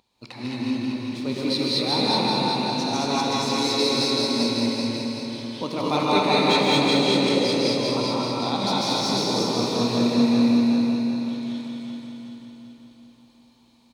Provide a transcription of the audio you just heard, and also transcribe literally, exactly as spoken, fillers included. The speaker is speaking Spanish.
Fue pisoteada, otra parte cayó.